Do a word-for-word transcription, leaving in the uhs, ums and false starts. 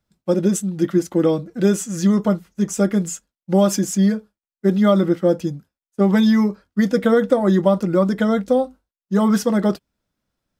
but it isn't decreased cooldown. It is zero point six seconds more C C when you are level thirteen. So when you read the character or you want to learn the character, you always want to go to